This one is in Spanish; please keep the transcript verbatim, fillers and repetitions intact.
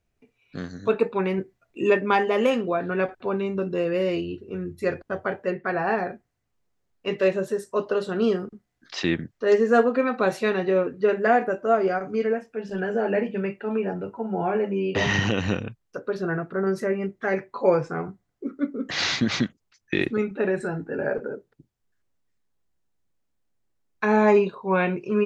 Uh-huh. Porque ponen la, mal la lengua, no la ponen donde debe de ir, en cierta parte del paladar. Entonces haces otro sonido. Sí. Entonces es algo que me apasiona. Yo, yo la verdad todavía miro a las personas hablar y yo me quedo mirando cómo hablan y digo, esta persona no pronuncia bien tal cosa. Sí. Muy interesante, la verdad. Ay, Juan, y